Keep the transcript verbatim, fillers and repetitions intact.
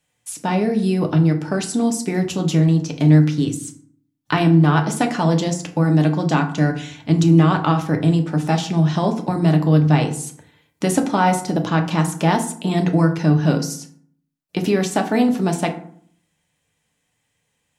inspire you on your personal spiritual journey to inner peace. I am not a psychologist or a medical doctor and do not offer any professional health or medical advice. This applies to the podcast guests and or co-hosts. If you are suffering from a psych